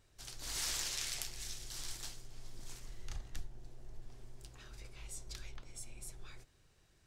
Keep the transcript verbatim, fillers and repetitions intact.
I hope you guys enjoyed this A S M R.